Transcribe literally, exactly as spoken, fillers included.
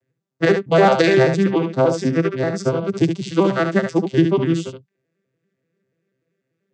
Evet, bayağı da eğlenceli, onu tavsiye ederim. Yani sana da tek kişiyle oynarken çok keyif alıyorsun.